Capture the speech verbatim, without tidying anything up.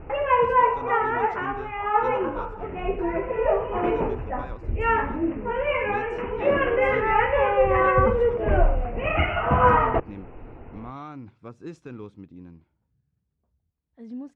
Was ist denn los mit Ihnen? Also ich muss